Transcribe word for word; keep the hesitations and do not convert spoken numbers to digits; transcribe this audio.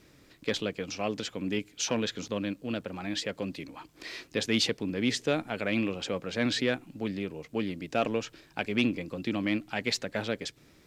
que és la que nosaltres, com dic, són les que ens donen una permanència contínua. Des d'aquest punt de vista, agraïm-los la seva presència, vull dir-vos, vull invitar-los a que vinguin contínuament a aquesta casa que és